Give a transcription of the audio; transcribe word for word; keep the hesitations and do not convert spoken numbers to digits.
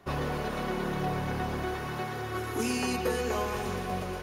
We belong.